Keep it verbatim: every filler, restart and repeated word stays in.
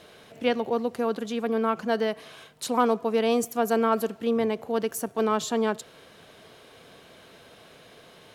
Prijedlog odluke o određivanju naknade članu povjerenstva za nadzor primjene kodeksa ponašanja